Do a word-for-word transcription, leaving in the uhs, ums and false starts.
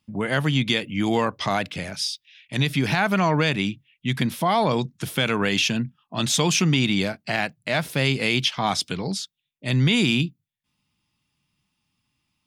wherever you get your podcasts. And if you haven't already, you can follow the Federation on social media at F A H Hospitals, and me